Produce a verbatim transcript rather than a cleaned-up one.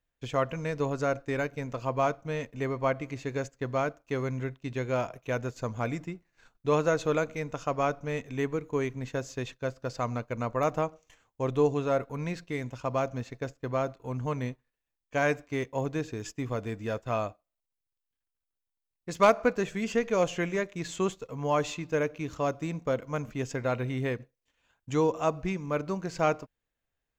Shorten ने दो हज़ार तेरह के इंतखाबात में लेबर पार्टी की शिकस्त के बाद केविन रुड की जगह क़यादत संभाली थी। दो हज़ार सोलह के इंतखाबात में लेबर को एक नशस्त से शिकस्त का सामना करना पड़ा था और दो हज़ार उन्नीस के इंतखाबात में शिकस्त के बाद उन्होंने कायद के ओहदे से इस्तीफ़ा दे दिया था। इस बात पर तशवीश है कि ऑस्ट्रेलिया की सुस्त मुआशी तरक्की ख़वातीन पर मनफी असर डाल रही है, जो अब भी मर्दों के साथ